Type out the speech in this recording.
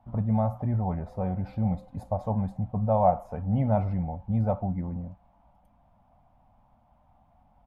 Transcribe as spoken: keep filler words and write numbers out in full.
продемонстрировали свою решимость и способность не поддаваться ни нажиму, ни запугиванию.